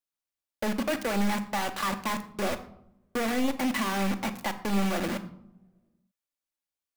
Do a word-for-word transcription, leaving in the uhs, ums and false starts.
Thank you for joining us for our podcast, Split, Healing, Empowering, Accepting, and Living.